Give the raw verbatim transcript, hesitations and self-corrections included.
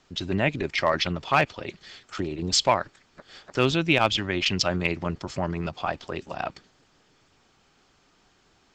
to the negative charge on the pie plate, creating a spark. Those are the observations I made when performing the pie plate lab.